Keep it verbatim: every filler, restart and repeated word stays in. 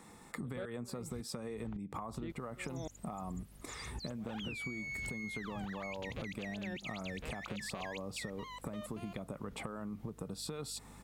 variance, as they say, in the positive direction. Um, and then this week, things are going well again. Uh, Captain Sala, so thankfully he got that return with that assist.